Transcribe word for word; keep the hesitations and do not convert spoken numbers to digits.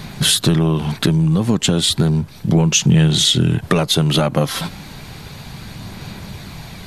w stylu tym nowoczesnym, łącznie z placem zabaw.